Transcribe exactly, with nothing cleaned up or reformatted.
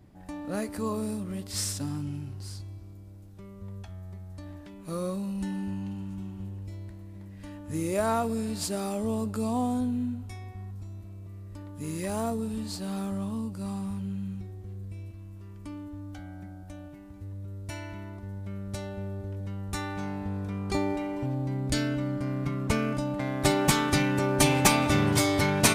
like oil-rich suns. Oh, the hours are all gone, the hours are all gone.